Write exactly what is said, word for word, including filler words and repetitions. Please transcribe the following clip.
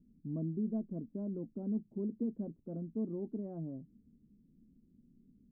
ਮੰਦੀ ਦਾ ਖਰਚਾ ਲੋਕਾਂ ਨੂੰ ਖੁੱਲ੍ਹ ਕੇ ਖਰਚ ਕਰਨ ਤੋਂ ਰੋਕ ਰਿਹਾ ਹੈ।